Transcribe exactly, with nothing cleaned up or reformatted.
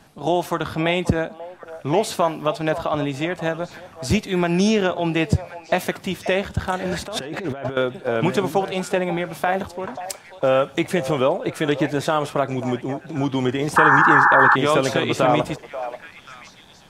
rol voor de gemeente, los van wat we net geanalyseerd hebben, ziet u manieren om dit effectief tegen te gaan in de stad? Zeker. Wij hebben, uh, Moeten bijvoorbeeld instellingen meer beveiligd worden? Uh, ik vind van wel. Ik vind dat je het in samenspraak moet, moet, moet doen met de instelling. Niet in elke instelling kan betalen.